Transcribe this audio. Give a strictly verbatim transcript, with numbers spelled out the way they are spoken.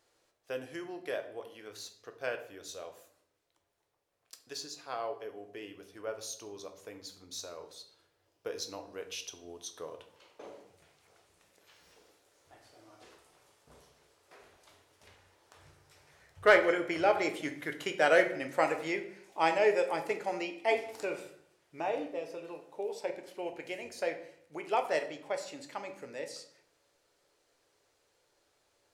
then who will get what you have prepared for yourself? This is how it will be with whoever stores up things for themselves, but is not rich towards God. Thanks very much. Great, well it would be lovely if you could keep that open in front of you. I know that I think on the eighth of May there's a little course, Hope Explored Beginning, so we'd love there to be questions coming from this.